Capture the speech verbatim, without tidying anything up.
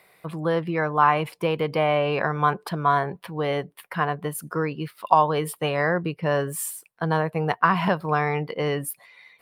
of live your life day to day or month to month with kind of this grief always there because another thing that I have learned is